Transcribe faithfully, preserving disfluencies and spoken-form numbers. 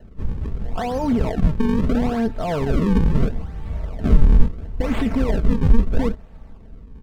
Oh yeah. What? Oh. Basically,